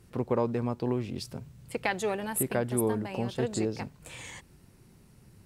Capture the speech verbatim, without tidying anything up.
procurar o dermatologista. Ficar de olho nas pintas também, outra dica. Ficar de olho, com certeza.